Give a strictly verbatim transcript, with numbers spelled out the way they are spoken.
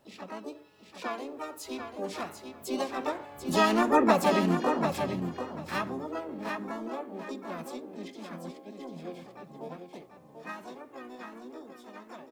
জয়নগর বাজারের নগর বাজারের নগর আবহমান গ্রাম বাংলার অতি প্রাচীন কৃষ্টি সংস্কৃতি হাজারো প্রাণের আনন্দ উৎসব